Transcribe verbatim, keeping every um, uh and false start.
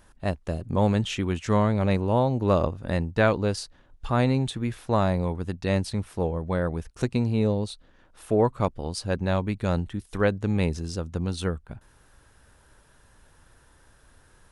At that moment she was drawing on a long glove, and doubtless pining to be flying over the dancing floor where, with clicking heels, four couples had now begun to thread the mazes of the mazurka.